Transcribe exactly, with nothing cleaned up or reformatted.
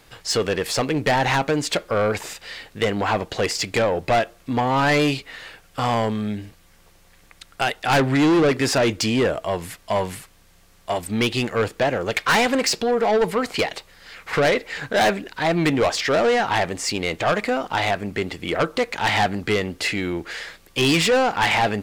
so that if something bad happens to Earth, then we'll have a place to go. But my, um, I, I really like this idea of, of, of making Earth better. Like, I haven't explored all of Earth yet, right? I've, I haven't been to Australia. I haven't seen Antarctica. I haven't been to the Arctic. I haven't been to Asia. I haven't